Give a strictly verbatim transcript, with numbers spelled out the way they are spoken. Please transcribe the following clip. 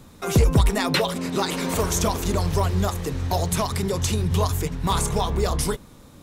Yeah, walking that walk like first off, you don't run nothing. All talking, your team bluffing. My squad, we all drink.